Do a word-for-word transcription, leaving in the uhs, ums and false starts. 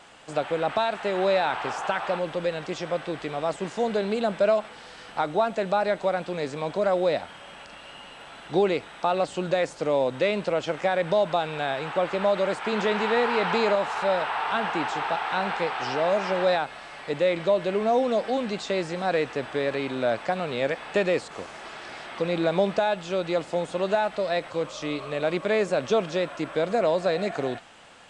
Da quella parte U E A che stacca molto bene, anticipa tutti, ma va sul fondo. Il Milan però agguanta il Bari al quarantunesimo, ancora U E A. Guli, palla sul destro, dentro a cercare Boban, in qualche modo respinge Indiveri e Birov anticipa anche George U E A ed è il gol dell'uno a uno, undicesima rete per il cannoniere tedesco. Con il montaggio di Alfonso Lodato, eccoci nella ripresa, Giorgetti per De Rosa e Necruz.